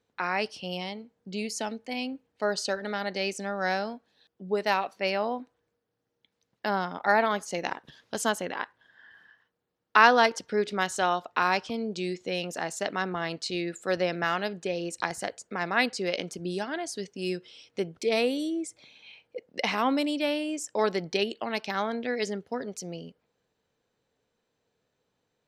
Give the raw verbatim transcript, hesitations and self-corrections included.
I can do something for a certain amount of days in a row without fail. Uh, or I don't like to say that. Let's not say that. I like to prove to myself I can do things I set my mind to for the amount of days I set my mind to it. And to be honest with you, the days, how many days or the date on a calendar is important to me.